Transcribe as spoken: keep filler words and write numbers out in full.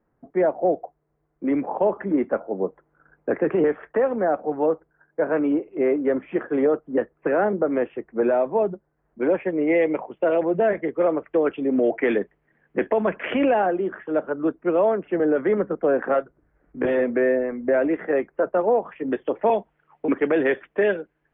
פי החוק, למחוק לי את החובות, לתת לי הפטר מהחובות, ככה אני ימשיך להיות יצרן במשק ולעבוד, ולא שאני אהיה מחוסר עבודה, כי כל המשכורת שלי מורכלת. ופה מתחיל ההליך של החדלות פירעון, שמלווים את אותו אחד ב- ב- בהליך קצת ארוך, שבסופו הוא מקבל הפטר